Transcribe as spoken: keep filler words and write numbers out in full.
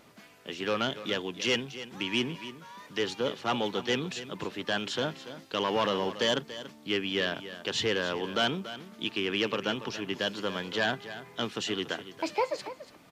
A Girona hi ha hagut gent vivint des de fa molt de temps, aprofitant-se que a la vora del Ter hi havia cacera abundant i que hi havia, per tant, possibilitats de menjar amb facilitat. Estàs escoltant?